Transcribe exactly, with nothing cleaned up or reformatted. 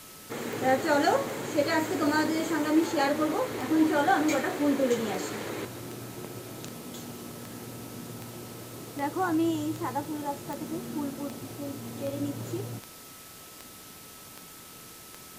চলো সেটা আজকে তোমাদের সঙ্গে আমি শেয়ার করবো। এখন চলো আমি কটা ফুল তুলে নিয়ে আসি। দেখো আমি এই সাদা ফুল গাছটা থেকে ফুল ফুল কেড়ে নিচ্ছি।